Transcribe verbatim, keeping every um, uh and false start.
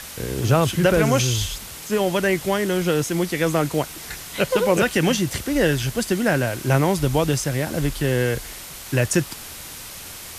Euh, genre plus D'après pas... moi, je, on va dans les coins, là, je, c'est moi qui reste dans le coin. Ça pour dire que moi, j'ai trippé, je sais pas si tu as vu la, la, l'annonce de boîte de céréales avec euh, la petite